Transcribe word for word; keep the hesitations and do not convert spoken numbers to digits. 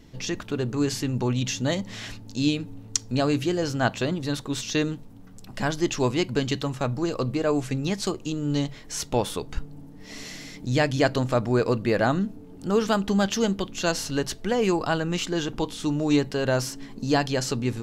rzeczy, które były symboliczne i miały wiele znaczeń, w związku z czym każdy człowiek będzie tą fabułę odbierał w nieco inny sposób. Jak ja tą fabułę odbieram? No już wam tłumaczyłem podczas let's playu, ale myślę, że podsumuję teraz, jak ja sobie